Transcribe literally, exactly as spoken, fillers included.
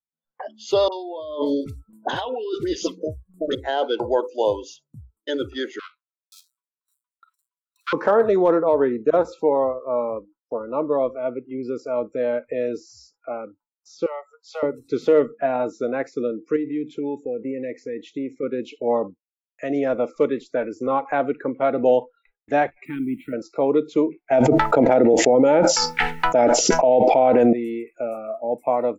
So, um, how will it be supporting Avid workflows in the future? Well, currently, what it already does for uh, for a number of Avid users out there is uh, serve, serve to serve as an excellent preview tool for D N X H D footage or any other footage that is not Avid compatible. That can be transcoded to Avid compatible formats. That's all part in the uh, all part of